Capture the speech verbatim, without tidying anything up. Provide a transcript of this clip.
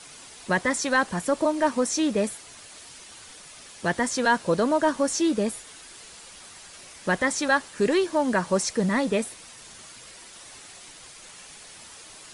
私はパソコンが欲しいです。私は子供が欲しいです。私は古い本が欲しくないです。